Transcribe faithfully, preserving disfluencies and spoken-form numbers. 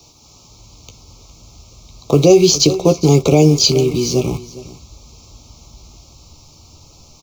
Куда ввести код на экране телевизора?